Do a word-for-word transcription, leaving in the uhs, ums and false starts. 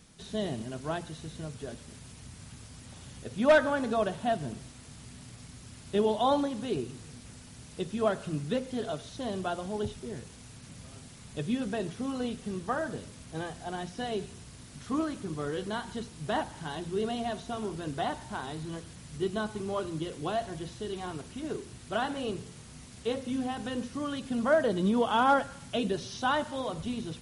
sin and of righteousness and of judgment. If you are going to go to heaven, it will only be if you are convicted of sin by the Holy Spirit. If you have been truly converted, and I, and I say truly converted, not just baptized. We may have some who have been baptized and did nothing more than get wet or just sitting on the pew. But I mean, if you have been truly converted and you are a disciple of Jesus